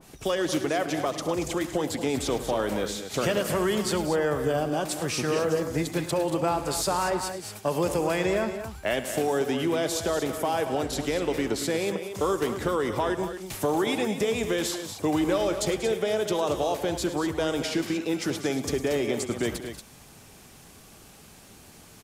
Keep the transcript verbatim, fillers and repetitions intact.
Players who've been averaging about twenty-three points a game so far in this tournament. Kenneth Farid's aware of them, that's for sure. Yes. He's been told about the size of Lithuania. And for the U S starting five, once again, it'll be the same. Irving, Curry, Harden, Farid and Davis, who we know have taken advantage. A lot of offensive rebounding should be interesting today against the Big